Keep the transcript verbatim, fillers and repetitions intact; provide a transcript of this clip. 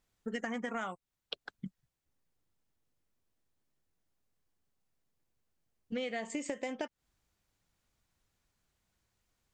¿Tú que estás enterrado? Mira, sí, setenta